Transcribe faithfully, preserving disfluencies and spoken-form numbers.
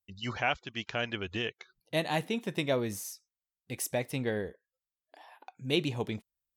you have to be kind of a dick. And I think the thing I was expecting or maybe hoping